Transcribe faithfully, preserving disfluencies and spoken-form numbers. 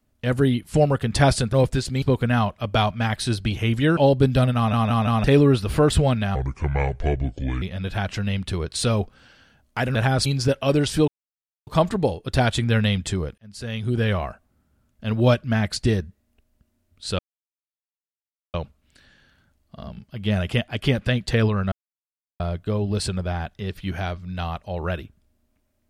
Every former contestant, though, if this means spoken out about Max's behavior, all been done and on, on, on, on. Taylor is the first one now to come out publicly and attach her name to it. So I don't know, it has means that others feel comfortable attaching their name to it and saying who they are and what Max did. So, so um, again, I can't I can't thank Taylor enough. Uh, go listen to that if you have not already.